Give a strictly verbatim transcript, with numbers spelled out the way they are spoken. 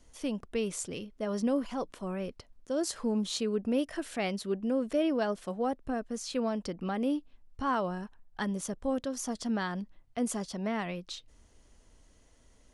think basely. There was no help for it. Those whom she would make her friends would know very well for what purpose she wanted money, power, and the support of such a man and such a marriage.